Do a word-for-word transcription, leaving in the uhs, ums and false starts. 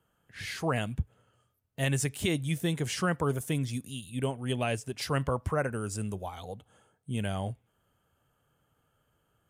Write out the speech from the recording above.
shrimp. And as a kid, you think of shrimp are the things you eat. You don't realize that shrimp are predators in the wild, you know?